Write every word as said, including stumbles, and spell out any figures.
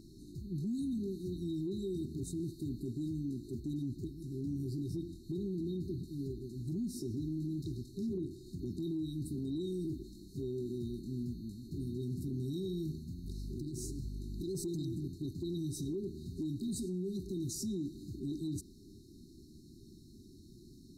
Bueno, hay personas que, que tienen, que tienen, vamos a decir así, tienen momentos eh, grises, tienen momentos oscuros, la pérdida de un familiar, eh, la enfermedad, eso es las cuestiones de salud, y entonces no es tan así. El, el